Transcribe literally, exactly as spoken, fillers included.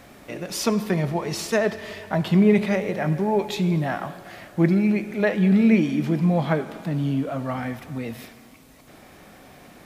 that something of what is said and communicated and brought to you now would le- let you leave with more hope than you arrived with.